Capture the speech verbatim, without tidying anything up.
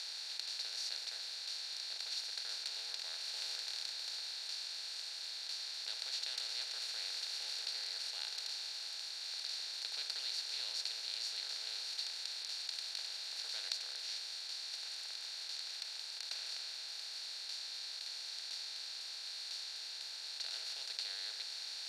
to the center and push the curved lower bar forward. Now push down on the upper frame to fold the carrier flat. The quick release wheels can be easily removed for better storage. To unfold the carrier,